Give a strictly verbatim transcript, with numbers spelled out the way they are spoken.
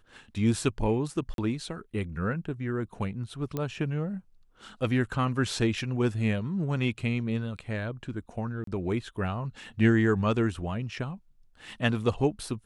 Do you suppose the police are ignorant of your acquaintance with Lacheneur? Of your conversation with him when he came in a cab to the corner of the waste ground near your mother's wine shop? And of the hopes of